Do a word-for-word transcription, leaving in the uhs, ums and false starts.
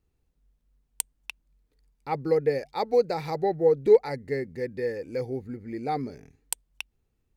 Ablɔɖe abodahabɔbɔ do age geɖe le hoʋiʋli la me.